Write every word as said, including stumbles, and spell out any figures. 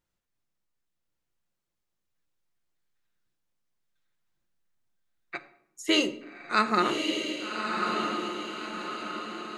Sí, ajá.